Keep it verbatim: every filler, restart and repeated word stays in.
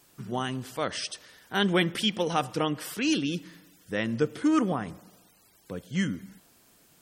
wine first. And when people have drunk freely, then the poor wine. But you